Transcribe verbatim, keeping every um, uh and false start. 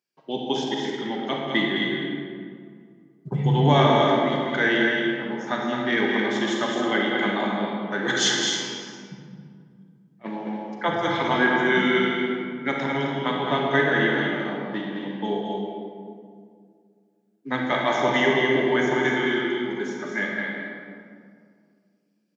落としていくのかっていうところは一回あのさんにんでお話しした方がいいかなと思ったりはします。あのつかず離れずが多分あの段階ではいいかなっていうのと、なんか遊びを覚えさせることですかね。